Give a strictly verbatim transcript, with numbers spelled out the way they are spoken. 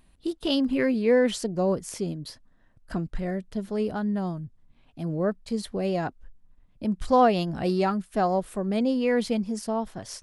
He came here years ago, it seems, comparatively unknown, and worked his way up, employing a young fellow for many years in his office.